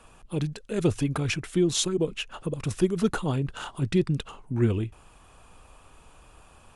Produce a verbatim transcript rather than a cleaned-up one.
I didn't ever think I should feel so much about a thing of the kind. I didn't, really.